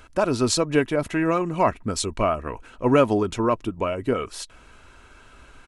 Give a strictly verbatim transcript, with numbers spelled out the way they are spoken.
That is a subject after your own heart, Messer Pyro, a revel interrupted by a ghost.